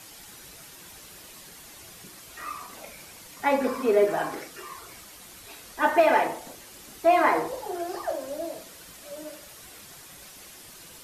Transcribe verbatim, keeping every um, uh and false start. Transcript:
Ai, vestir ai, babes. Apelai. Pelai.